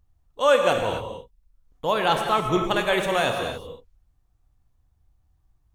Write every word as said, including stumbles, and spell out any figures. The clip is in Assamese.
ঐ গাধ, তই ৰাস্তাৰ ভুল ফালে গাড়ী চলাই আছ।